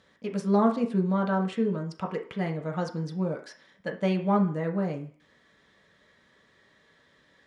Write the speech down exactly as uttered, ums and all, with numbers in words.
It was largely through Madame Schumann's public playing of her husband's works that they won their way.